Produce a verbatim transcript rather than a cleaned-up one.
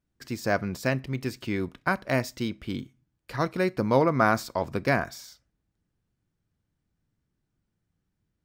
sixty-seven centimeters cubed at S T P. Calculate the molar mass of the gas.